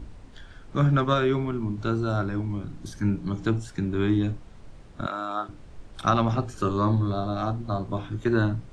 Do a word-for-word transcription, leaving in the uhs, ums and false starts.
رحنا بقى يوم المنتزه على يوم اسكن... مكتبة اسكندرية، آه، على محطة الرمل، على قعدنا على البحر كده يعني.